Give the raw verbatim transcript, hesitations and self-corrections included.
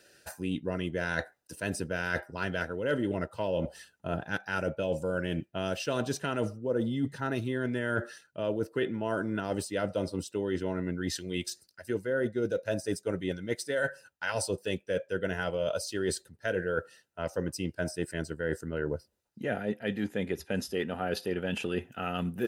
athlete, running back, defensive back, linebacker, whatever you want to call them, uh, out of Bell Vernon. Uh, Sean, just kind of what are you kind of hearing there uh, with Quinton Martin? Obviously, I've done some stories on him in recent weeks. I feel very good that Penn State's going to be in the mix there. I also think that they're going to have a, a serious competitor uh, from a team Penn State fans are very familiar with. Yeah, I, I do think it's Penn State and Ohio State eventually. Um, the,